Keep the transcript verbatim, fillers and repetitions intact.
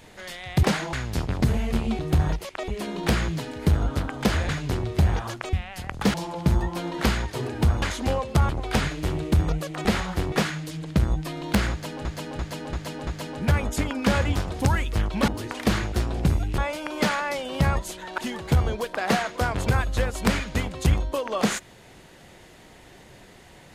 nineteen ninety-three, ounce, keep coming with the half ounce, not just knee deep, Jeep full of